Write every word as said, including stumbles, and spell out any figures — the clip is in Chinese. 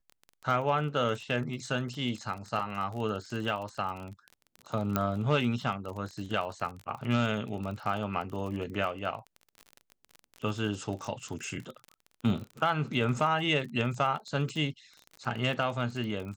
台湾的先生技厂商啊，或者是药商，可能会影响的会是药商吧，因为我们台湾有蛮多原料药，就是出口出去的。嗯，但研发业、研发生技产业大部分是研